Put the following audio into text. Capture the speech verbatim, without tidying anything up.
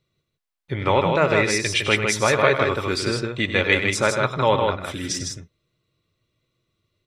Im Norden Dares entspringen zwei weitere Flüsse, die in der Regenzeit nach Norden abfließen.